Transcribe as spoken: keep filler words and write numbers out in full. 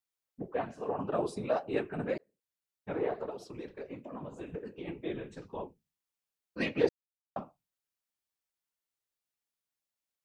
Book answer வாங்குற அவசியம் இல்லை, ஏற்கனவே நிறைய தடவை சொல்லியிருக்கேன். இப்போ நம்ம ஜெட்டுக்கு ஏன் பேர் வச்சிருக்கோம், ரீப்ளேஸ்